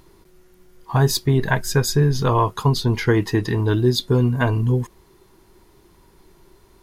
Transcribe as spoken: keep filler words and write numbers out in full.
High-speed accesses are concentrated in the Lisbon and North.